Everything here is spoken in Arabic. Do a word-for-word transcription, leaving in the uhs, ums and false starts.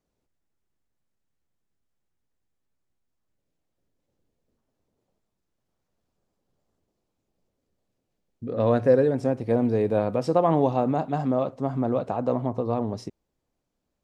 هو انا تقريبا سمعت كلام زي ده، بس طبعا هو ه- مهما وقت، مهما الوقت عدى، مهما ظهر ممثلين